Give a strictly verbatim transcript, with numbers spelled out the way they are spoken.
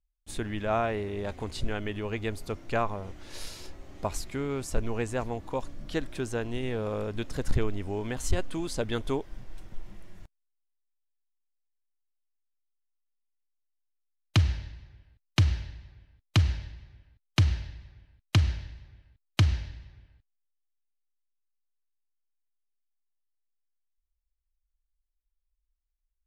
celui-là et à continuer à améliorer GameStop Car euh, parce que ça nous réserve encore quelques années euh, de très très haut niveau. Merci à tous, à bientôt.